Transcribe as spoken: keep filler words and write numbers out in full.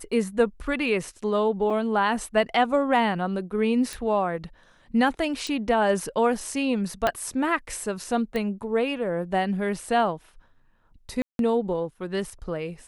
is the prettiest low-born lass that ever ran on the green sward. Nothing she does or seems but smacks of something greater than herself. Too noble for this place.